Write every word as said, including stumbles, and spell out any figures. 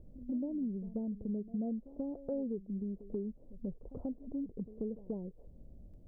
Harmony was done to make men far older than these two, most confident and full of life.